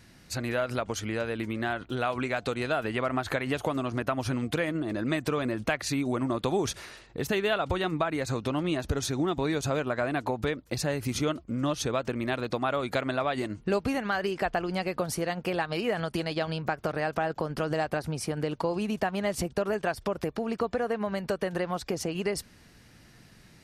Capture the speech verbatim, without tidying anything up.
Sanidad la posibilidad de eliminar la obligatoriedad de llevar mascarillas cuando nos metamos en un tren, en el metro, en el taxi o en un autobús. Esta idea la apoyan varias autonomías, pero según ha podido saber la cadena COPE, esa decisión no se va a terminar de tomar hoy. Carmen Lavallen. Lo piden Madrid y Cataluña, que consideran que la medida no tiene ya un impacto real para el control de la transmisión del COVID, y también el sector del transporte público, pero de momento tendremos que seguir esperando